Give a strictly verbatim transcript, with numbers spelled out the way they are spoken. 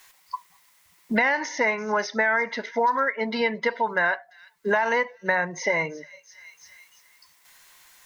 Mansingh was married to former Indian diplomat Lalit Mansingh.